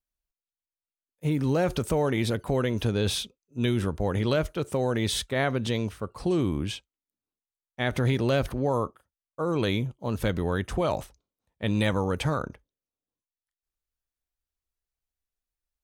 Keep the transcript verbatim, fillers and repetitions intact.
he left authorities, according to this news report, he left authorities scavenging for clues after he left work early on February twelfth and never returned.